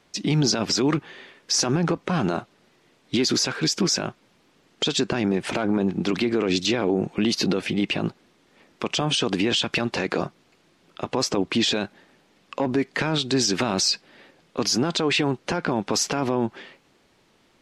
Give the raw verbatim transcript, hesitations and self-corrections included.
im za wzór samego Pana, Jezusa Chrystusa. Przeczytajmy fragment drugiego rozdziału listu do Filipian, począwszy od wiersza piątego. Apostoł pisze: oby każdy z was odznaczał się taką postawą,